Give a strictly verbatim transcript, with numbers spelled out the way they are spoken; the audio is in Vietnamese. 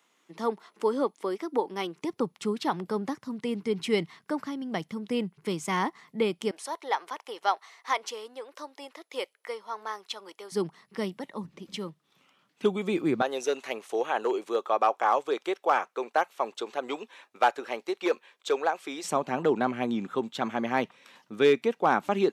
thông phối hợp với các bộ ngành tiếp tục chú trọng công tác thông tin tuyên truyền, công khai minh bạch thông tin về giá để kiểm soát lạm phát kỳ vọng, hạn chế những thông tin thất thiệt gây hoang mang cho người tiêu dùng, gây bất ổn thị trường. Thưa quý vị, Ủy ban Nhân dân thành phố Hà Nội vừa có báo cáo về kết quả công tác phòng chống tham nhũng và thực hành tiết kiệm, chống lãng phí sáu tháng đầu năm hai nghìn không trăm hai mươi hai. Về kết quả phát hiện